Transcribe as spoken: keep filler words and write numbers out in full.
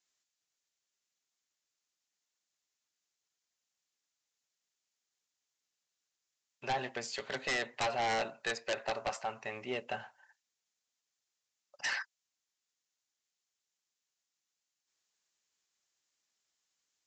Dale, pues yo creo que vas a despertar bastante en dieta.